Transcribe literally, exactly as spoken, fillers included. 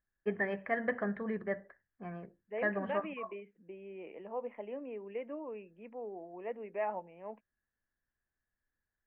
جدا. الكلب كان طولي بجد، يعني ده كلب ما يمكن ده شاء بي الله. بي بي اللي هو بيخليهم يولدوا ويجيبوا ولاد ويبيعهم يعني.